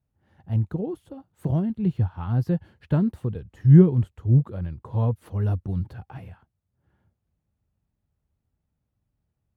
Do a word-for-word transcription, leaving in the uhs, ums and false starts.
Ein großer, freundlicher Hase stand vor der Tür und trug einen Korb voller bunter Eier.